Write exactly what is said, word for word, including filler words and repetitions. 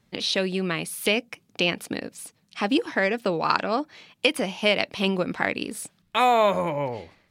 show you my sick dance moves. Have you heard of the waddle? It's a hit at penguin parties. Oh!